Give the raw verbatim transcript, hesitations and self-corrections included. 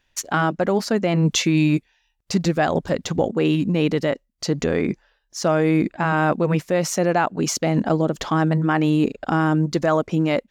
uh, but also then to to develop it to what we needed it to do. So uh, when we first set it up, we spent a lot of time and money um, developing it